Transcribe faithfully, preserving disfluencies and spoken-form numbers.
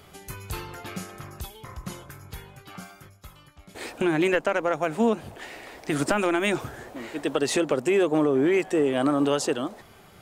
Una linda tarde para jugar al fútbol, disfrutando con amigos. ¿Qué te pareció el partido? ¿Cómo lo viviste? Ganaron dos a cero, ¿no?